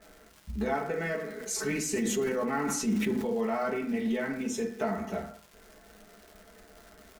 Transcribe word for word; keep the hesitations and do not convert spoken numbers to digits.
Gardner scrisse i suoi romanzi più popolari negli anni settanta.